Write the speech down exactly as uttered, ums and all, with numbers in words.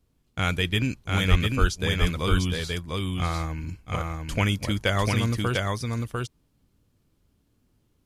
Uh, they didn't uh, win they on, didn't the first day, win on the lose, first day. They lose um, um, twenty-two thousand on the first. On the first